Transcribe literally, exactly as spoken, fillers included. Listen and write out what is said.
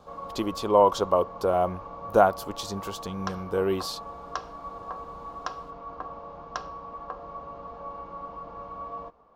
activity logs about um, that, which is interesting, and there is